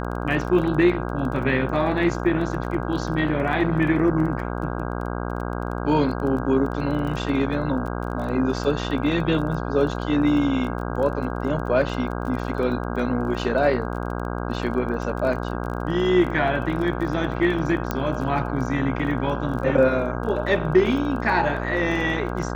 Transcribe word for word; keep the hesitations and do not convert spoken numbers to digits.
Mas, pô, não dei conta, velho. Eu tava na esperança de que fosse melhorar e não melhorou nunca. Pô, o Boruto não cheguei a ver, não. Mas eu só cheguei a ver alguns episódios que ele volta no tempo, acho, e fica vendo o Jiraiya. Você chegou a ver essa parte? Ih, cara, tem um episódio que uns episódios, um arcozinho ali que ele volta no tempo. É... Pô, é bem, cara, é...